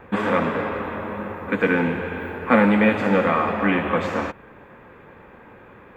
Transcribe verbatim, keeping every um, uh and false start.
이 사람들, 그들은 하나님의 자녀라 불릴 것이다.